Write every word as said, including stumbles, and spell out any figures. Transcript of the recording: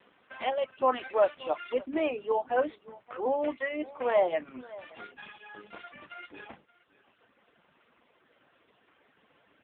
Electronic Workshop with me, your host, Cool Dude Graham.